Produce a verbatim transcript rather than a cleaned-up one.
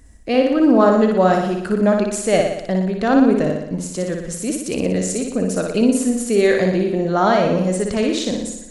Edwin wondered why he could not accept and be done with it, instead of persisting in a sequence of insincere and even lying hesitations.